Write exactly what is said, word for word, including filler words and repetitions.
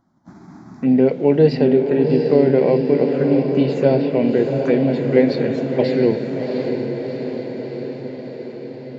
In the oldest hereditary paper, the output of free T cells from the thymus glands was low.